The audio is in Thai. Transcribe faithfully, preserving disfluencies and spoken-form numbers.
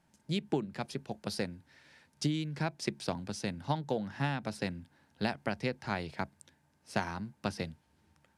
ญี่ปุ่นครับ สิบหกเปอร์เซ็นต์ จีนครับ สิบสองเปอร์เซ็นต์ ฮ่องกง ห้าเปอร์เซ็นต์ และประเทศไทยครับ สามเปอร์เซ็นต์